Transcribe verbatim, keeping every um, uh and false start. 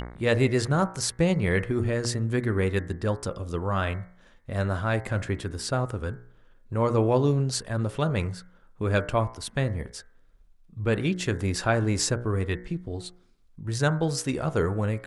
Yet it is not the Spaniard who has invigorated the delta of the Rhine and the high country to the south of it, nor the Walloons and the Flemings who have taught the Spaniards. But each of these highly separated peoples resembles the other when it